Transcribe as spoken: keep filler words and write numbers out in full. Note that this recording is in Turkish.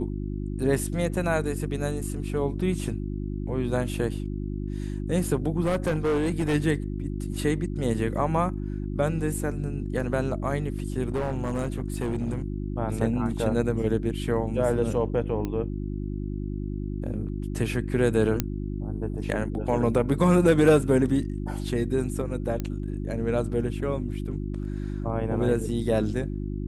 resmiyete neredeyse binen isim şey olduğu için o yüzden şey. Neyse bu zaten böyle gidecek, bit şey bitmeyecek ama ben de senin yani benimle aynı fikirde olmana çok sevindim. Ben Senin de içinde de böyle bir şey olmasına. Güzel de sohbet oldu. Yani, teşekkür ederim. Ben de teşekkür yani bu ederim. konuda bir konuda biraz böyle bir şeyden sonra dert yani biraz böyle şey olmuştum. Aynen. O biraz aynen. iyi geldi.